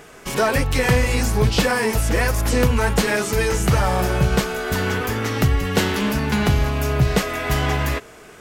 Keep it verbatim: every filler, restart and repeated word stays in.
Вдалеке излучает свет в темноте звезда.